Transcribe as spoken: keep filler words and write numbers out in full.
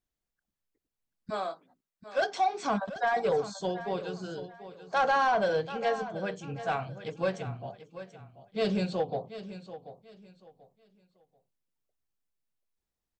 嗯，可是通常人家有说过，就是大大的人应该是不会紧张，也不会紧绷，你有听说过？